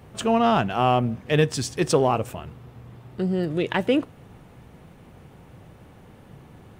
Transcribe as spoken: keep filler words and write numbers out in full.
what's going on? Um, and it's just it's a lot of fun. Mm-hmm. We I think